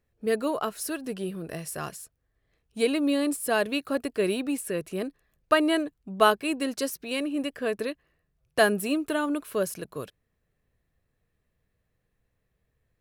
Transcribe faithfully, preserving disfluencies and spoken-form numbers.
مےٚ گوٚو افسردگی ہنٛد احساس ییٚلہ میٲنۍ ساروٕے کھۄتہٕ قریبی سٲتھین پننین باقٕے دلچسپین ہٕنٛد خٲطرٕ تنظیم ترٛاونک فٲصلہٕ کوٚر۔